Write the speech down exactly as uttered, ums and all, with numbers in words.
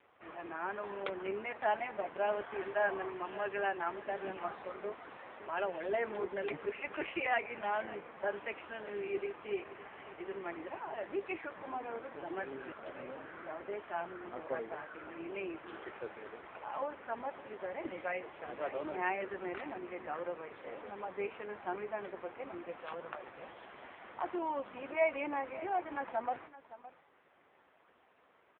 ನಾನು ನಿನ್ನೆ ತಾನೇ ಭದ್ರಾವತಿಯಿಂದ ನನ್ನ ಮೊಮ್ಮಗಳ ನಾಮಕರಣ ಮಾಡಿಕೊಂಡು ಭಾಳ ಒಳ್ಳೆಯ ಮೂಡ್ನಲ್ಲಿ ಖುಷಿ ಖುಷಿಯಾಗಿ ನಾನು ಬಂದ ತಕ್ಷಣ ನೀವು ಈ ರೀತಿ ಇದನ್ನು ಮಾಡಿದ್ರೆ ಡಿ ಕೆ ಶಿವಕುಮಾರ್ ಅವರು ಸಮರ್ಥಿಸಿದ್ದಾರೆ. ಯಾವುದೇ ಕಾನೂನು ಏನೇ ಅವರು ಸಮರ್ಥಿಸಿದ್ದಾರೆ, ನಿಭಾಯಿಸ್ತಾರೆ. ನ್ಯಾಯದ ಮೇಲೆ ನಮಗೆ ಗೌರವ ಇದೆ, ನಮ್ಮ ದೇಶದ ಸಂವಿಧಾನದ ಬಗ್ಗೆ ನಮಗೆ ಗೌರವ ಇದೆ. ಅದು ಸಿ ಬಿ ಐ ಏನಾಗಿದೆಯೋ ಅದನ್ನು ಸಮರ್ಥನ ಸಮರ್ಥ